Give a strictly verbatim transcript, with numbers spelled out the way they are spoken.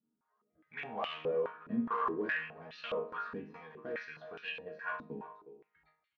Meanwhile, though, Emperor Wen himself was facing a crisis within his household.